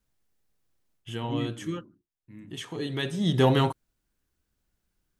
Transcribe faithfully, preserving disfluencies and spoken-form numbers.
Genre, Oui, euh, tu vois, oui. Hmm. et je crois, il m'a dit, il dormait en